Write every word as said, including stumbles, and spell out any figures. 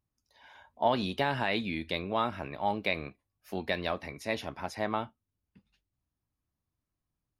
我依家喺愉景灣蘅安徑，附近有停車場泊車嗎